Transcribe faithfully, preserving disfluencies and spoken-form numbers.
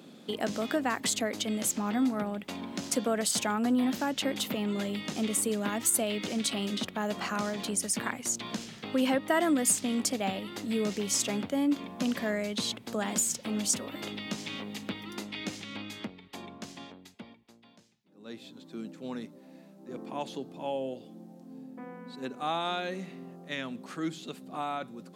a Book of Acts church in this modern world, to build a strong and unified church family, and to see lives saved and changed by the power of Jesus Christ. We hope that in listening today, you will be strengthened, encouraged, blessed, and restored. Galatians two and twenty, the Apostle Paul said, I am crucified with